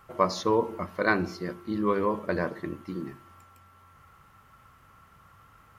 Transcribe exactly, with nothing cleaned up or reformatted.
Pasó a Francia y luego a la Argentina.